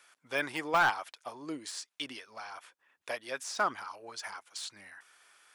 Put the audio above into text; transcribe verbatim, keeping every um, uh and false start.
Then he laughed, a loose, idiot laugh, that yet somehow was half a sneer.